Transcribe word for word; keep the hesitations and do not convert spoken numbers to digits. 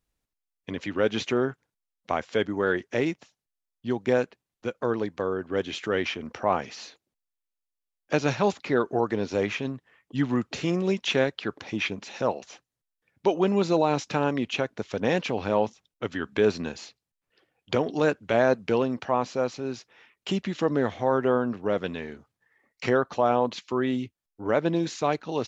And if you register by February eighth, you'll get the early bird registration price. As a healthcare organization, you routinely check your patient's health. But when was the last time you checked the financial health of your business? Don't let bad billing processes keep you from your hard-earned revenue. CareCloud's free Revenue Cycle